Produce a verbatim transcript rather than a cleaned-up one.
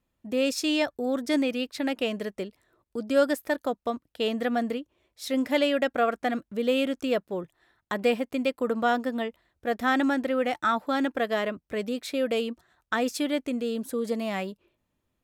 ദേശീയ ഊർജ്ജ നിരീക്ഷണ കേന്ദ്രത്തിൽ ഉദ്യോഗസ്ഥർക്കൊപ്പം കേന്ദ്രമന്ത്രി ശൃംഖലയുടെ പ്രവർത്തനം വിലയിരുത്തിയപ്പോൾ അദ്ദേഹത്തിന്റെ കുടുംബാംഗങ്ങൾ പ്രധാനമന്ത്രിയുടെ ആഹ്വാനപ്രകാരം പ്രതീക്ഷയുടെയും ഐശ്വര്യത്തിന്റെയും സൂചനയായി